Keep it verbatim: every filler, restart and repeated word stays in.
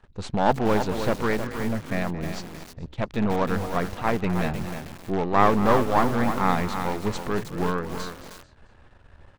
The small boys are separated from their families and kept in order by tithing men, who allow no wandering eyes or whispered words.